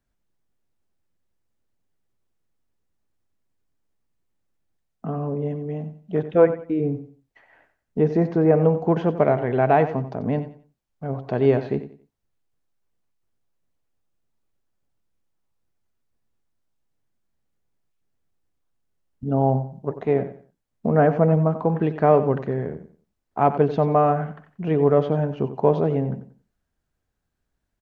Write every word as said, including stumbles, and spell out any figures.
Ah, bien, bien. Yo estoy, yo estoy estudiando un curso para arreglar iPhone también. Me gustaría, sí. No, porque un iPhone es más complicado porque Apple son más rigurosos en sus cosas y en,